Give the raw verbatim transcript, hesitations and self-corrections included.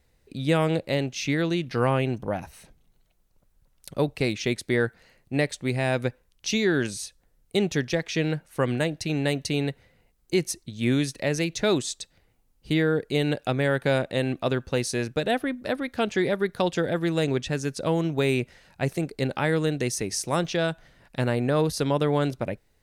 young, and cheerily drawing breath. Okay, Shakespeare. Next we have cheers, interjection from nineteen nineteen. It's used as a toast here in America and other places, but every every country, every culture, every language has its own way. I think in Ireland they say sláinte, and I know some other ones, but I